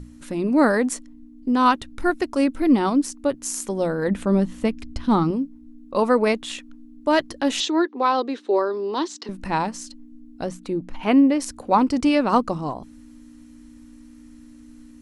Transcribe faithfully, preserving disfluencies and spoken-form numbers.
profane words, not perfectly pronounced but slurred from a thick tongue, over which, but a short while before, must have passed a stupendous quantity of alcohol.